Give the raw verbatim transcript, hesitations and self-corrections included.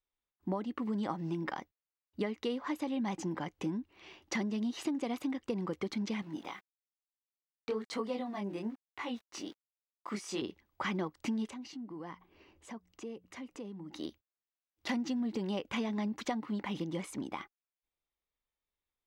머리 부분이 없는 것, 열 개의 화살을 맞은 것 등 전쟁의 희생자라 생각되는 것도 존재합니다. 또 조개로 만든 팔찌, 구슬, 관옥 등의 장신구와 석재, 철제의 무기, 견직물 등의 다양한 부장품이 발견되었습니다.